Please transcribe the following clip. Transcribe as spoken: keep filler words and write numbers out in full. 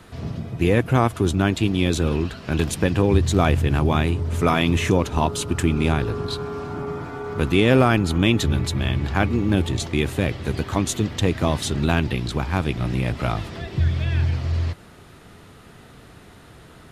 The aircraft was nineteen years old and had spent all its life in Hawaii, flying short hops between the islands. But the airline's maintenance men hadn't noticed the effect that the constant takeoffs and landings were having on the aircraft.